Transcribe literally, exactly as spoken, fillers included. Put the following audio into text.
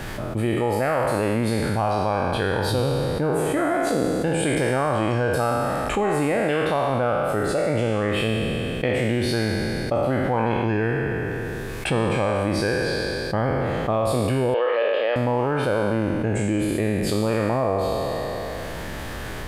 uh, vehicles now today using composite vinyl material. So, you know, Pure had some interesting technology ahead of time. Towards the end, they were talking about, for second generation, introducing a three point eight liter turbocharged V six, right? Uh, some dual overhead cam motors that will be introduced in some later models.